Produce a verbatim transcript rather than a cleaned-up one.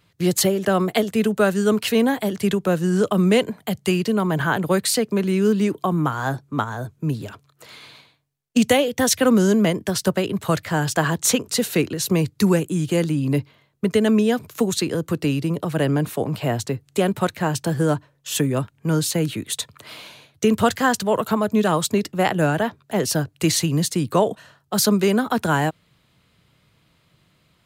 Vi har talt om alt det, du bør vide om kvinder, alt det, du bør vide om mænd, at date, når man har en rygsæk med levet liv, og meget, meget mere. I dag, der skal du møde en mand, der står bag en podcast, der har ting til fælles med Du er ikke alene. Men den er mere fokuseret på dating og hvordan man får en kæreste. Det er en podcast, der hedder Søger noget seriøst. Det er en podcast, hvor der kommer et nyt afsnit hver lørdag, altså det seneste i går, og som vender og drejer